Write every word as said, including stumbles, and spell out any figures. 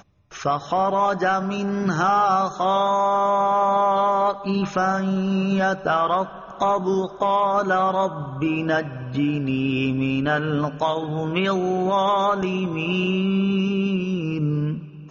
فخرج منها خائفا يترقب قال رب نجني من القوم الظالمين